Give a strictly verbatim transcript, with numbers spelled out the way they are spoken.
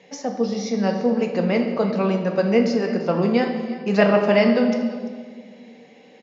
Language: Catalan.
S'ha posicionat públicament contra la independència de Catalunya i de referèndums.